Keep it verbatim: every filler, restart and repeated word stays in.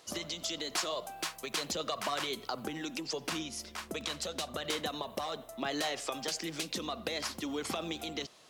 Staging to the top, we can talk about it. I've been looking for peace, we can talk about it. I'm about my life, I'm just living to my best. You will find me in the